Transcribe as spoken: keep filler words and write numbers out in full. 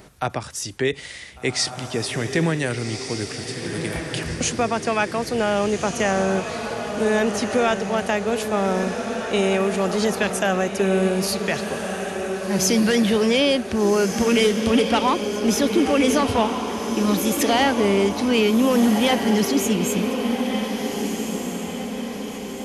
a participé. Explications et témoignages au micro de Clotilde Le Guérec. Je ne suis pas partie en vacances, on, a, on est parti à, un petit peu à droite, à gauche. Et aujourd'hui, j'espère que ça va être super, quoi. C'est une bonne journée pour, pour, les, pour les parents, mais surtout pour les enfants. Ils vont se distraire et tout, et nous, on oublie un peu nos soucis aussi.